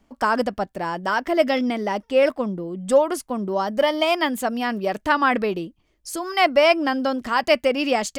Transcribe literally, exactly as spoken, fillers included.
ಕಾಗದಪತ್ರ, ದಾಖಲೆಗಳ್ನೆಲ್ಲ ಕೇಳ್ಕೊಂಡು, ಜೋಡುಸ್ಕೊಂಡು ಅದ್ರಲ್ಲೇ ನನ್ ಸಮಯನ್ ವ್ಯರ್ಥ ಮಾಡ್ಬೇಡಿ. ಸುಮ್ನೆ ಬೇಗ್ ನಂದೊಂದ್ ಖಾತೆ ತೆರೀರಿ ಅಷ್ಟೇ!